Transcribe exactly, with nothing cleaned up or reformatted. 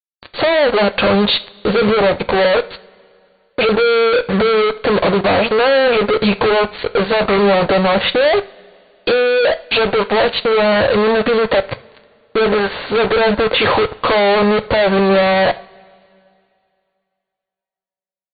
Co zacząć zabierać głos, żeby był w tym odważny, żeby ich głos zabrzmiał donośnie i żeby właśnie nie mówili tak jakby z ogrodu cichutko, niepewnie,